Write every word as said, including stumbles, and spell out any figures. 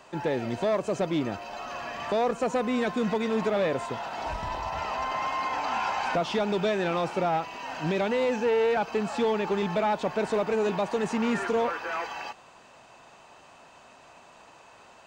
Forza Sabina, forza Sabina, qui un pochino di traverso. Sta sciando bene la nostra meranese, attenzione con il braccio, ha perso la presa del bastone sinistro.